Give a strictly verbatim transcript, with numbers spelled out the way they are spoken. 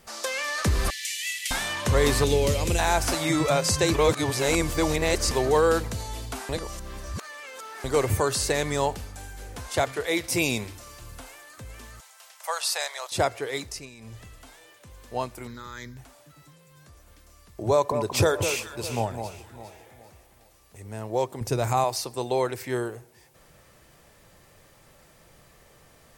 Praise the Lord. I'm going to ask that you uh, state what it was the aim that we need to the word. I'm going to go to First Samuel chapter eighteen. First Samuel chapter eighteen, one through nine. Welcome, Welcome to church, to church this morning. morning. Amen. Welcome to the house of the Lord. If you're